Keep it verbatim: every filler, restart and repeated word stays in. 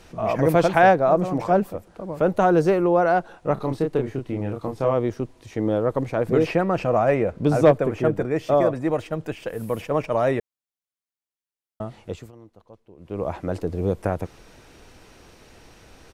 آه ما فيهاش حاجه اه مش مخالفه طبعا. فانت لازق له ورقه رقم ستة بيشوط يمين، رقم سبعة بيشوط شمال، رقم مش عارف ايه، برشامه شرعيه بالظبط، برشامه الغش كده، بس دي برشامه الش... البرشامه شرعيه. يا شوف انا انتقدته قلت له احمال التدريبيه بتاعتك